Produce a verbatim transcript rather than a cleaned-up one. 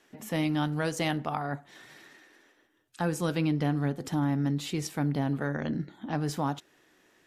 thing on Roseanne Barr. I was living in Denver at the time, and she's from Denver, and I was watching